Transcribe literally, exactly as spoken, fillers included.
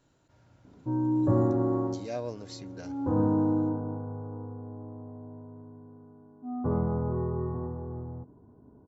Дьявол навсегда.